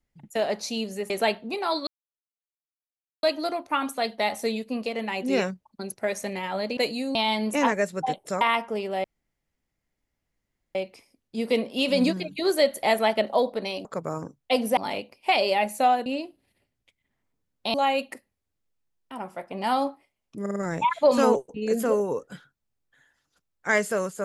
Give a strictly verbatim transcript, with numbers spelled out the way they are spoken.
to achieve this. It's like, you know, like little prompts like that, so you can get an idea yeah. of someone's personality that you and yeah, I guess what they talk exactly like like you can even mm-hmm. you can use it as like an opening. Talk about exactly like, hey, I saw you, and like I don't freaking know, right? So movies. so all right, so so.